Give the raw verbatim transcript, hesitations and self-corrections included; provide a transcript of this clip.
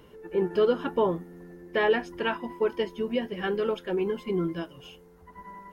En todo Japón, Talas trajo fuertes lluvias dejando los caminos inundados.